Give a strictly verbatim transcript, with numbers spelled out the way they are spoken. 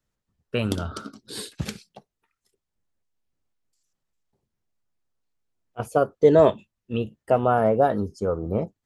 ペンが。あさってのみっかまえが日曜日ね。